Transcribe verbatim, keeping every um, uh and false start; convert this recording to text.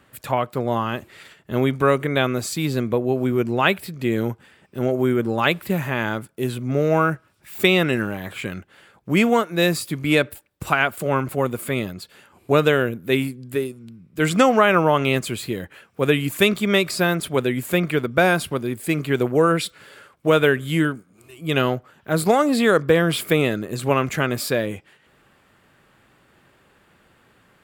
We've talked a lot, and we've broken down the season, but what we would like to do and what we would like to have is more fan interaction. We want this to be a platform for the fans. Whether they, they, there's no right or wrong answers here. Whether you think you make sense, whether you think you're the best, whether you think you're the worst, whether you're, you know, as long as you're a Bears fan is what I'm trying to say.